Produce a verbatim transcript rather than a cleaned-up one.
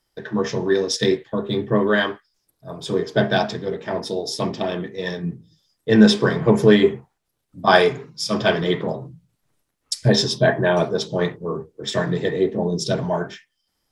the commercial real estate parking program. Um, so we expect that to go to council sometime in, in the spring, hopefully by sometime in April. I suspect now at this point, we're, we're starting to hit April instead of March.